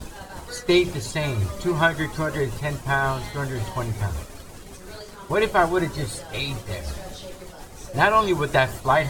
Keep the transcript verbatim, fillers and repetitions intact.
stayed the same. two hundred, two hundred ten pounds, two hundred twenty pounds. What if I would have just stayed there? Not only would that flight